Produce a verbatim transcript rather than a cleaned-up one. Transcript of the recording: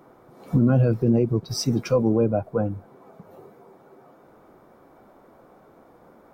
We might have been able to see the trouble way back when.